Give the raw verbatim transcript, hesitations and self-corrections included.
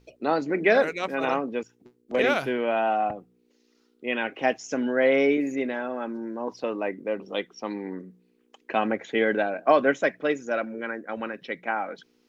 No, it's been good. Enough, you know, uh, just waiting yeah. to, uh, you know, catch some rays. You know, I'm also like, there's like some comics here that, oh, there's like places that I'm gonna, I want to check out.